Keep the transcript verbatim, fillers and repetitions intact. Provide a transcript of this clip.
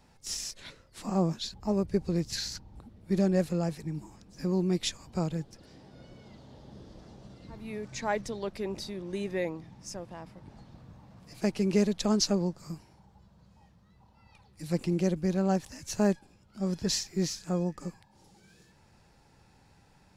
It's for ours, our people. It's we don't have a life anymore. They will make sure about it. Have you tried to look into leaving South Africa? If I can get a chance, I will go. If I can get a better life that side of the seas, I will go.